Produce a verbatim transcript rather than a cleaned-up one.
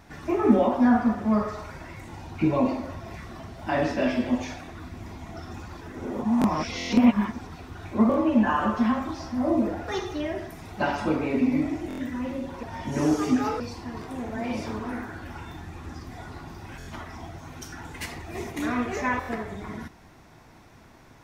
You ever walk now to work? He won't. I have a special touch. Oh, shit. We're going to be allowed to have this home. With you. That's why we have you. No peace. I'm trapped.